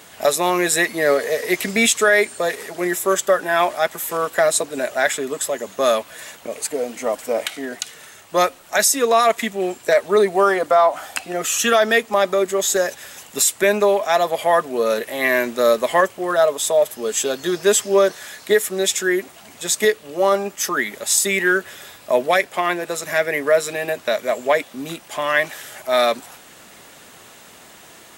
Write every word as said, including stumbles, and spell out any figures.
As long as it, you know, it, it can be straight, but when you're first starting out, I prefer kind of something that actually looks like a bow. Well, let's go ahead and drop that here. But I see a lot of people that really worry about, you know, should I make my bow drill set the spindle out of a hardwood and the, the hearthboard out of a softwood? Should I do this wood, get from this tree? Just get one tree, a cedar, a white pine that doesn't have any resin in it, that, that white meat pine. Um,